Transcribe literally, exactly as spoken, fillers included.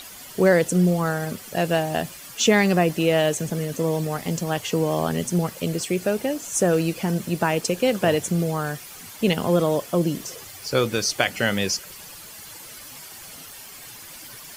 where it's more of a sharing of ideas and something that's a little more intellectual and it's more industry focused. So you can, you buy a ticket, cool. but it's more, you know, a little elite. So the spectrum is